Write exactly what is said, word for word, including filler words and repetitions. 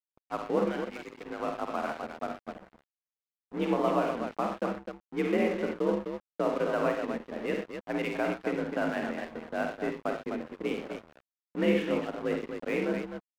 опорно двигательного аппарата. Немаловажным фактом является то, что образовательный совет Американской национальной ассоциации спортивных тренеров National Athletic Trainers